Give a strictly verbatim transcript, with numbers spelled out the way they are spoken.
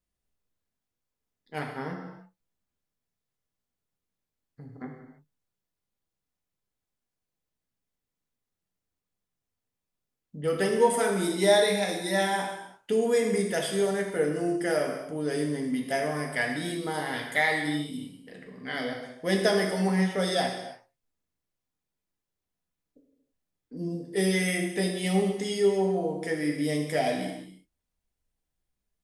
Ajá, ajá. Yo tengo familiares allá, tuve invitaciones, pero nunca pude ir. Me invitaron a Calima, a Cali, pero nada. Cuéntame cómo es eso allá. Mm, eh, tenía un tío que vivía en Cali.